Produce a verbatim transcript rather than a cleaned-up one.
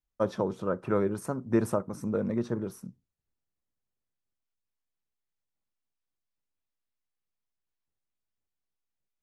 çalıştırarak kilo verirsen deri sarkmasının da önüne geçebilirsin.